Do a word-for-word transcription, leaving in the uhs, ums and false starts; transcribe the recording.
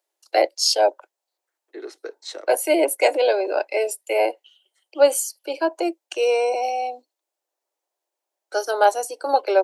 Pet Shop. Little Pet Shop. Pues sí, es casi lo mismo. Este, pues fíjate que, pues nomás así como que lo